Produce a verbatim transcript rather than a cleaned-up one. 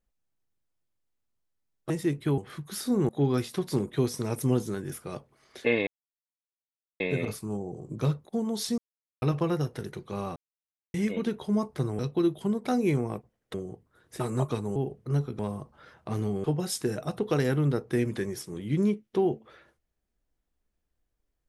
先生、今日複数の子が一つの教室に集まるじゃないですか。ええ、だからえその学校の進路がバラバラだったりとか、英え、ええ、語で困ったのが、学校でこの単元は、と、さ、なんかあの、なんかまあ、あの、飛ばして後からやるんだって、みたいにそのユニット